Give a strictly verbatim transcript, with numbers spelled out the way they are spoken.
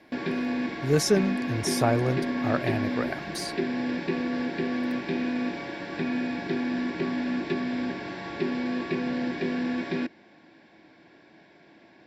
Listen in silent are anagrams.